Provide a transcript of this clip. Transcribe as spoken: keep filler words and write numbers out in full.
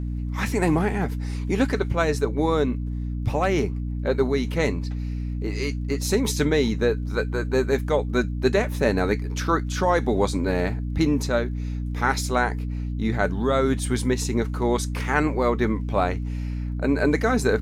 I think they might have. You look at the players that weren't playing at the weekend. It, it, it seems to me that, that, that, that they've got the, the depth there now. They, tri- Tribal wasn't there. Pinto, Paslak. You had Rhodes was missing, of course. Cantwell didn't play. And and the guys that have